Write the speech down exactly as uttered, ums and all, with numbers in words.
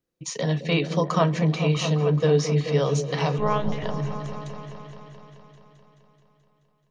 in a fateful confrontation with those he feels have wronged him.